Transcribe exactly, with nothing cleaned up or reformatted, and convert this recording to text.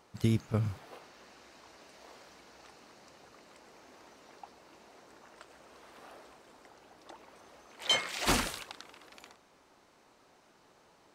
deeper.